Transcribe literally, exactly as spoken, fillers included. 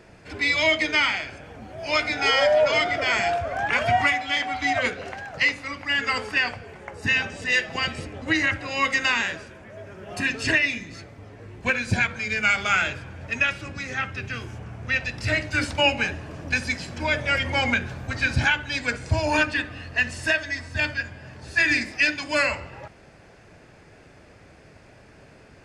To be organized, organized, and organized. As the great labor leader, A. Philip Randolph said, said once, we have to organize to change what is happening in our lives. And that's what we have to do. We have to take this moment, this extraordinary moment, which is happening with four hundred seventy-seven cities in the world.